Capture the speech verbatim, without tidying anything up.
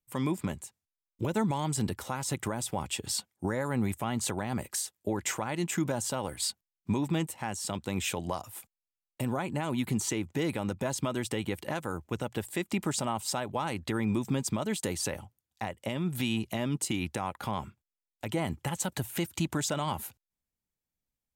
from movement. Whether mom's into classic dress watches, rare and refined ceramics, or tried and true bestsellers, Movement has something she'll love. And right now you can save big on the best Mother's Day gift ever with up to fifty percent off site-wide during Movement's Mother's Day sale at M V M T dot com. Again, that's up to fifty percent off.